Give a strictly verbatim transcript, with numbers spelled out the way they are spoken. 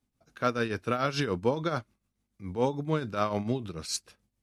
Kada je tražio Boga, Bog mu je dao mudrost.